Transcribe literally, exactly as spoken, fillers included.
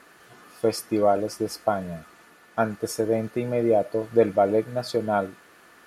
Festivales de España, antecedente inmediato del Ballet Nacional.